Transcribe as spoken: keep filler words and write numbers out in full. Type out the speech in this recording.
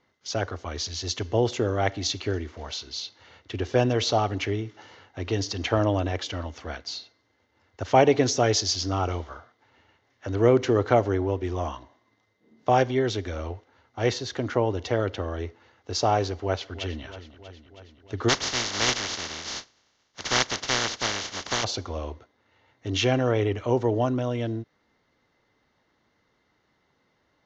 sacrifices is to bolster Iraqi security forces, to defend their sovereignty against internal and external threats. The fight against ISIS is not over, and the road to recovery will be long. Five years ago, ISIS controlled a territory the size of West Virginia. The group seized major cities, attracted terrorist fighters from across the globe, and generated over one million